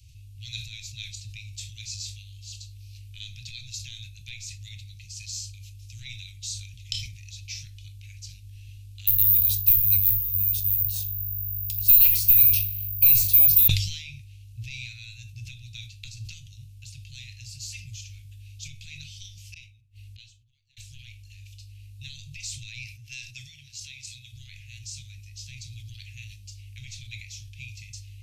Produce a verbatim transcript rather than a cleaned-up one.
one of those nodes to be twice as fast. Um, but to understand that the basic rudiment consists of three nodes, so you can think of it as a triplet pattern, uh, and we're just doubling on one of those nodes. So the next stage is to instead of playing the, uh, the, the double note as a double, as to play it as a single stroke. So we're playing the whole thing as right, left, right, left. Now this way the, the rudiment stays on the right hand side, it stays on the right hand every time it gets repeated.